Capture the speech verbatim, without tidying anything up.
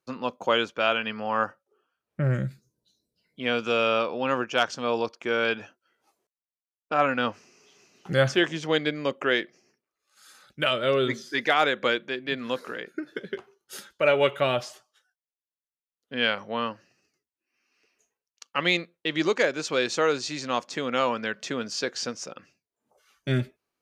doesn't look quite as bad anymore. Mm-hmm. You know, the whenever Jacksonville looked good, I don't know. Yeah, Syracuse win didn't look great. No, that was they, they got it, but it didn't look great. But at what cost? Yeah, well, I mean, if you look at it this way, they started the season off two and zero, and they're two and six since then. Mm.